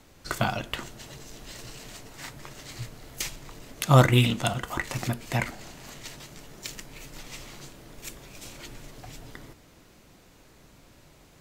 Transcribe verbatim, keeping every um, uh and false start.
Kvält. A real world varten metter.